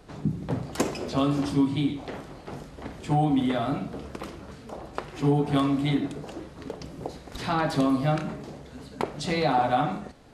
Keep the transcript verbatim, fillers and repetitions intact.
전주희, 조미연, 조병길, 차정현, 최아람,